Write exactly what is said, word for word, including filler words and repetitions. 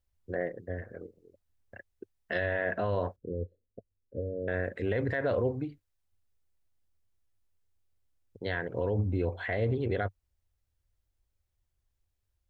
لا لا. اه آه، ماشي. آه اللاعب بتاعي ده اوروبي. يعني اوروبي وحالي بيلعب.